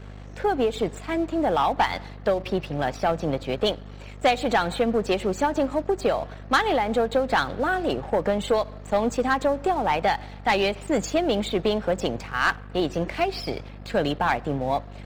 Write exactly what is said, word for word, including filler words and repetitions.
特别是餐厅的老板都批评了宵禁的决定。在市长宣布结束宵禁后不久，马里兰州州长拉里·霍根说，从其他州调来的大约四千名士兵和警察也已经开始撤离巴尔的摩。